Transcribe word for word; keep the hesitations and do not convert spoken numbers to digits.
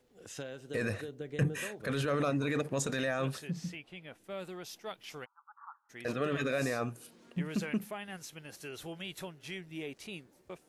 إيه ده؟ كانوا شباب بيعملوا عندنا كده في مصر ليه يا عم؟ زمان بيتغني يا عم. Eurozone finance ministers will meet on June the eighteenth for